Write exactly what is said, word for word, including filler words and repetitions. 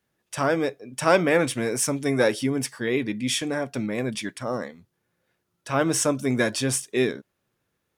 Time time management is something that humans created. You shouldn't have to manage your time. Time is something that just is.